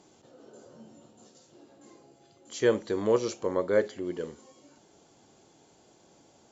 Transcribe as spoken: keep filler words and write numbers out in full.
чем ты можешь помогать людям